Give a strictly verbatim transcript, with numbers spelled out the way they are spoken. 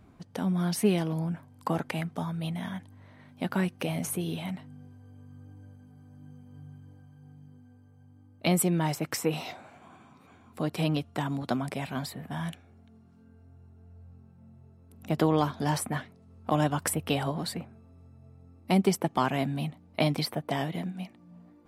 että omaan sieluun, korkeimpaan minään ja kaikkeen siihen. Ensimmäiseksi voit hengittää muutaman kerran syvään ja tulla läsnä olevaksi kehoosi entistä paremmin, entistä täydemmin,